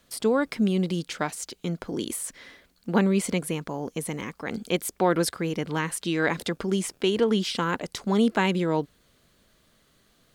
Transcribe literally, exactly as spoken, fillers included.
restore community trust in police. One recent example is in Akron. Its board was created last year after police fatally shot a twenty-five-year-old